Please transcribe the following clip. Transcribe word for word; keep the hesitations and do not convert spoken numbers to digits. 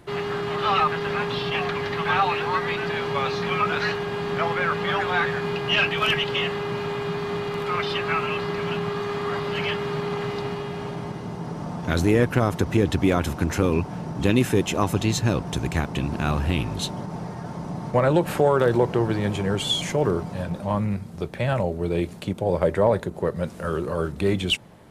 Al, you want me to uh, slow this elevator field back? Yeah, do whatever you can. Oh shit, now those coming up. Again. As the aircraft appeared to be out of control, Denny Fitch offered his help to the captain, Al Haynes. When I looked forward, I looked over the engineer's shoulder, and on the panel where they keep all the hydraulic equipment or, or gauges